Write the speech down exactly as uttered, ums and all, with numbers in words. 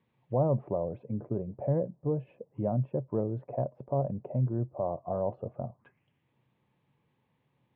Wildflowers including parrot bush, Yanchep rose, cat's paw, and kangaroo paw are also found.